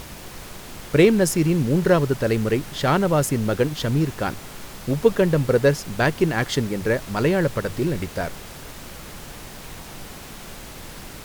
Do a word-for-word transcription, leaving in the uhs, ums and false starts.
Frame நசீரின் மூன்றாவது தலைமுறை ஷானவாஸின் மகன் Sameer Khan, Uppukandam brothers back in action என்ற மலையாள படத்தில் நடித்தார்.